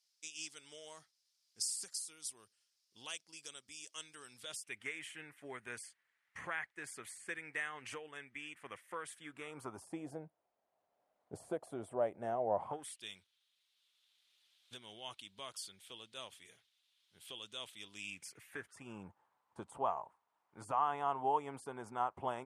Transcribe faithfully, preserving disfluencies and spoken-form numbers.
even more. The Sixers were likely going to be under investigation for this practice of sitting down Joel Embiid for the first few games of the season. The Sixers right now are hosting the Milwaukee Bucks in Philadelphia. And Philadelphia leads fifteen to twelve. Zion Williamson is not playing.